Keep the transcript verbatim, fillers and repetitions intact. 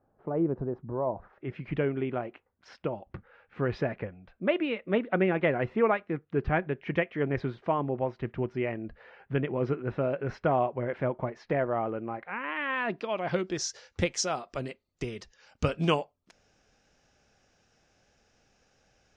flavour to this broth if you could only like stop for a second. Maybe, it, maybe. I mean, again, I feel like the the, ta- the trajectory on this was far more positive towards the end than it was at the th- the start, where it felt quite sterile and like, ah, God, I hope this picks up, and it did, but not